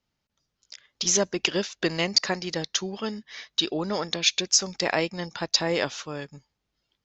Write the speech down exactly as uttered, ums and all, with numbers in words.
Dieser Begriff benennt Kandidaturen, die ohne Unterstützung der eigenen Partei erfolgen.